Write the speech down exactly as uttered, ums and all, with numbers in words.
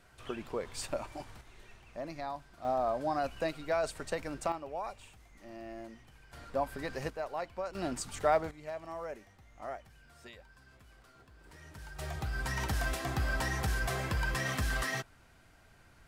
pretty quick. So anyhow, uh, I want to thank you guys for taking the time to watch, and don't forget to hit that like button and subscribe if you haven't already. All right, see ya.